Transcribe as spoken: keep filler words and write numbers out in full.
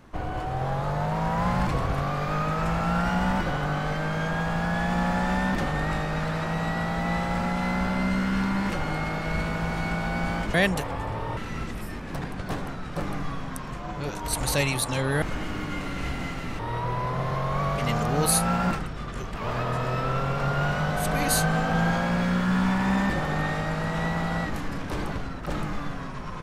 Friend. Oh, it's Mercedes no. And in the walls. Squeeze.